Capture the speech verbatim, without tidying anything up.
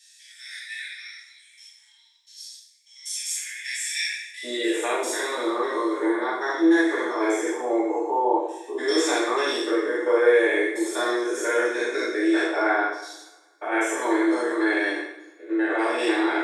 Y estaba buscando, ¿no? Encontré una página que me parece como un poco curiosa, ¿no? Y creo que puede justamente ser entretenida para, para ese momento que me, que me va a llamar.